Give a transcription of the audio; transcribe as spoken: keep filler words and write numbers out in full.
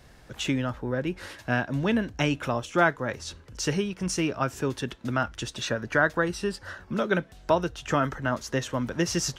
a tune-up already, uh, and win an A-class drag race. So here you can see I've filtered the map just to show the drag races. I'm not going to bother to try and pronounce this one, but this is a